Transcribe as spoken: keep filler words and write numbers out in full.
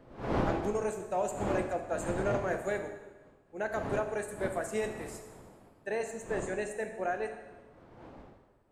Algunos resultados como la incautación de un arma de fuego, una captura por estupefacientes, tres suspensiones temporales